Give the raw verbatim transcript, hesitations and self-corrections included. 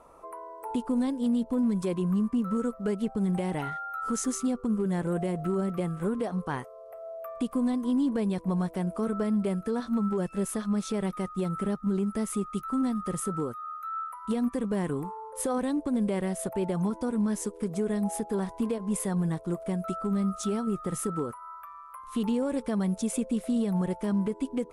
Tikungan ini pun menjadi mimpi buruk bagi pengendara, khususnya pengguna roda dua dan roda empat. Tikungan ini banyak memakan korban dan telah membuat resah masyarakat yang kerap melintasi tikungan tersebut. Yang terbaru, seorang pengendara sepeda motor masuk ke jurang setelah tidak bisa menaklukkan tikungan Ciawi tersebut. Video rekaman C C T V yang merekam detik-detik